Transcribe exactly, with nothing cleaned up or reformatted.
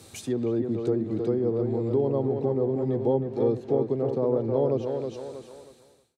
Pështjellë dhe i kujtoj, i kujtoj edhe mundona më konë edhe unë një bomë të spokën është edhe nënës.